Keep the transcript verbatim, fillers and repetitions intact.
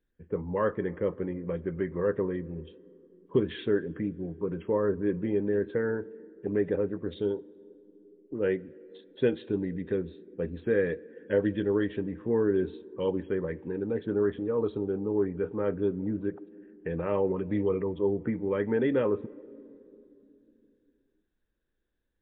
if the marketing company, like the big record labels, push certain people. But as far as it being their turn, it make one hundred percent like sense to me because, like you said, every generation before this always say like, man, the next generation, y'all listen to noise. That's not good music. And I don't want to be one of those old people like, man, they not listening.